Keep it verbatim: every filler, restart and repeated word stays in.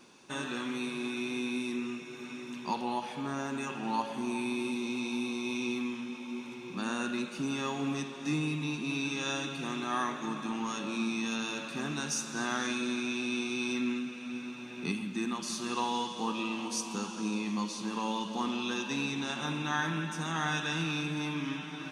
الرحمن الرحيم مالك يوم الدين إياك نعبد وإياك نستعين اهدنا الصراط المستقيم صراط الذين أنعمت عليهم